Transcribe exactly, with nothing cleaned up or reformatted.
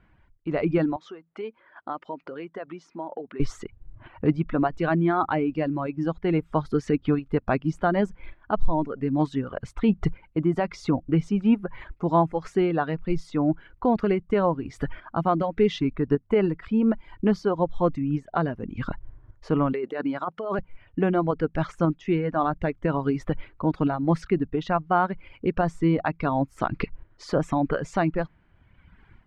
Il a également souhaité un prompt rétablissement aux blessés. Le diplomate iranien a également exhorté les forces de sécurité pakistanaises à prendre des mesures strictes et des actions décisives pour renforcer la répression contre les terroristes afin d'empêcher que de tels crimes ne se reproduisent à l'avenir. Selon les derniers rapports, le nombre de personnes tuées dans l'attaque terroriste contre la mosquée de Peshawar est passé à quarante-cinq. soixante-cinq personnes